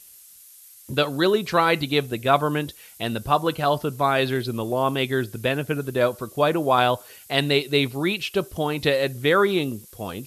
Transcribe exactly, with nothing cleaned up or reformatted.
that really tried to give the government and the public health advisors and the lawmakers the benefit of the doubt for quite a while, and they, they've reached a point at varying points